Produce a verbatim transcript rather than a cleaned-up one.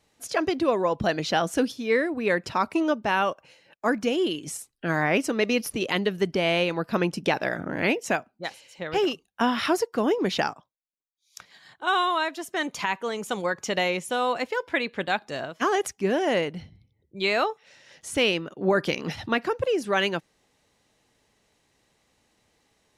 Let's jump into a role play, Michelle. So here we are talking about our days. All right. So maybe it's the end of the day and we're coming together. All right. So yes, here we hey, go. Uh, how's it going, Michelle? Oh, I've just been tackling some work today, so I feel pretty productive. Oh, that's good. You? Same, working. My company is running a